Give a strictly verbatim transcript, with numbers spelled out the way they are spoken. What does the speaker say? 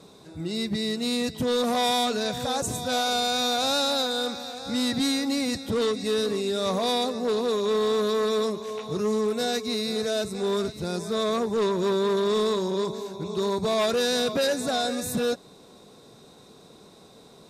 میبینی تو حال خستم، میبینی تو گریه ها و رو نگیر از مرتضی و دوباره بزن